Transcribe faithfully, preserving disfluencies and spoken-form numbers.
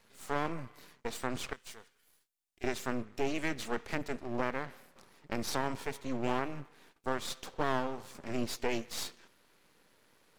from is from Scripture. It is from David's repentant letter in Psalm fifty-one, verse twelve, and he states,